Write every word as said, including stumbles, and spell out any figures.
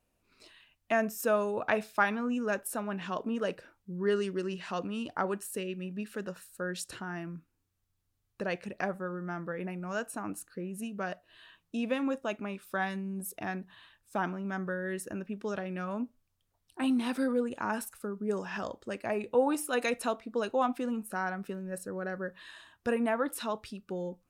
And so I finally let someone help me, like really, really help me. I would say maybe for the first time that I could ever remember. And I know that sounds crazy, but even with like my friends and family members and the people that I know, I never really ask for real help. Like I always, like I tell people like, oh, I'm feeling sad, I'm feeling this or whatever. But I never tell people